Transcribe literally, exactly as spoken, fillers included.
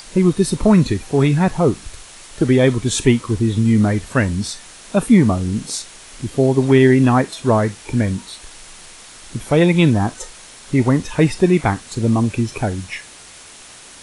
He was disappointed, for he had hoped to be able to speak with his new-made friends a few moments before the weary night's ride commenced. But failing in that, he went hastily back to the monkey's cage.